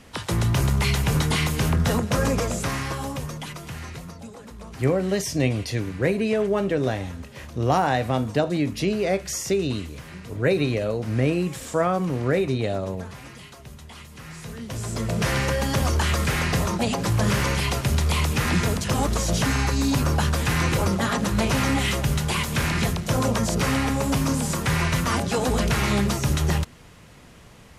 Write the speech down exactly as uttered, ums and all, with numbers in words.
You're listening to Radio Wonderland, live on W G X C, radio made from radio.